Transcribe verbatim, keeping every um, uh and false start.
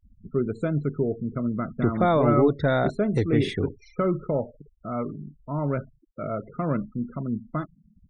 through the centre course and coming back down. Well. Essentially, to choke off uh, R F uh, current from coming back